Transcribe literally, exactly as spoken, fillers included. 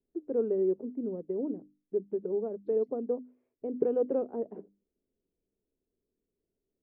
pero le dio continuidad de una, empezó a jugar, pero cuando entró el otro, a,